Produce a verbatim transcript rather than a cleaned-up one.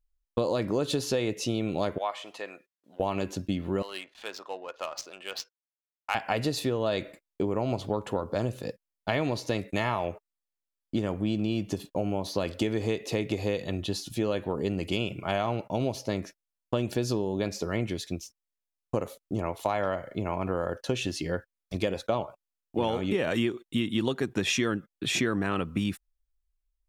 But like, let's just say a team like Washington wanted to be really physical with us, and just, I, I just feel like it would almost work to our benefit. I almost think now, you know, we need to almost like give a hit, take a hit, and just feel like we're in the game. I almost think playing physical against the Rangers can put a, you know, fire, you know, under our tushes here and get us going. Well, you know, you, yeah, you, you you look at the sheer sheer amount of beef